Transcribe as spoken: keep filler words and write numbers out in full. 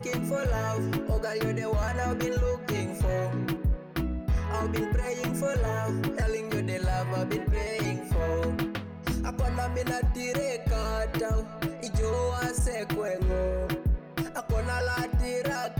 looking for love. Oh girl, you're the one I've been looking for. I've been praying for love, telling you the love I've been praying for. Akona mina tire kata, ijo ase kwengo. Akona la tira